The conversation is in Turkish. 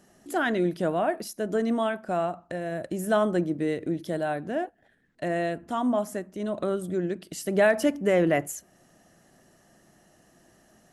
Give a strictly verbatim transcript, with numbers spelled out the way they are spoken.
Bir tane ülke var işte Danimarka, e, İzlanda gibi ülkelerde e, tam bahsettiğin o özgürlük işte gerçek devlet